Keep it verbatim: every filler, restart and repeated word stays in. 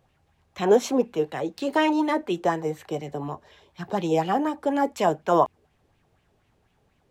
楽しみっていうか生きがいになっていたんですけれども、やっぱりやらなくなっちゃうと